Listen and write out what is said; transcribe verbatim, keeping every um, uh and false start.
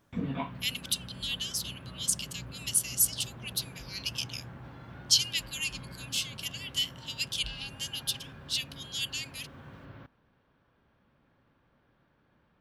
Yani bütün bunlardan sonra bu maske takma meselesi çok rutin bir hale geliyor. Çin ve Kore gibi komşu ülkeler de hava kirliliğinden ötürü Japonlardan görüp